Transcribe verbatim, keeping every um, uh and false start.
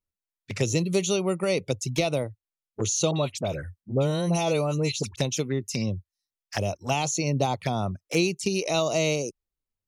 because individually we're great, but together we're so much better. Learn how to unleash the potential of your team at Atlassian dot com. A T L A